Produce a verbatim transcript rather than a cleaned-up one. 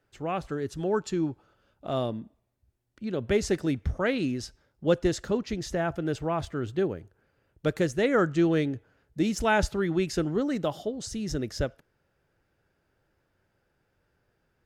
roster. It's more to, um, you know, basically praise what this coaching staff and this roster is doing, because they are doing these last three weeks and really the whole season except